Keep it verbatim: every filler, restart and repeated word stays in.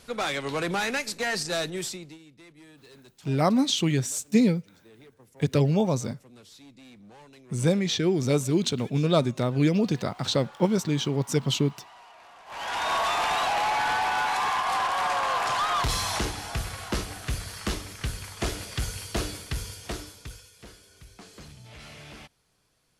Welcome back, everybody. My next guest, uh, new C D debuted in the... למה שהוא יסתיר את ההומור הזה? זה מי שהוא, זה הזהות שלו, הוא נולד איתה והוא ימות איתה. עכשיו, obviously שהוא רוצה פשוט...